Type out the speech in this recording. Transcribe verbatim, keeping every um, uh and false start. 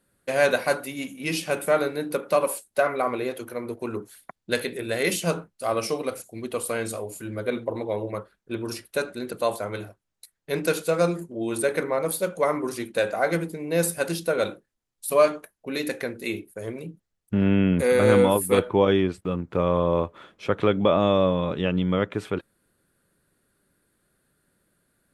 شهاده، حد ي- يشهد فعلا ان انت بتعرف تعمل عمليات والكلام ده كله. لكن اللي هيشهد على شغلك في كمبيوتر ساينس او في المجال البرمجه عموما، البروجكتات اللي انت بتعرف تعملها. انت اشتغل وذاكر مع نفسك واعمل بروجكتات عجبت الناس هتشتغل، سواء كليتك كانت ايه، فاهمني؟ امم فاهم آه ف قصدك كويس. ده انت شكلك بقى يعني مركز في